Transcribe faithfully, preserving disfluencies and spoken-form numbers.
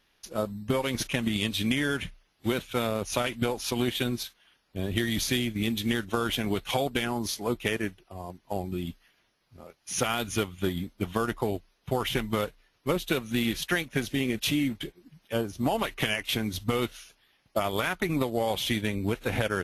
uh, buildings can be engineered with uh, site-built solutions. Uh, here you see the engineered version with hold downs located um, on the uh, sides of the, the vertical portion, but most of the strength is being achieved as moment connections, both uh, lapping the wall sheathing with the header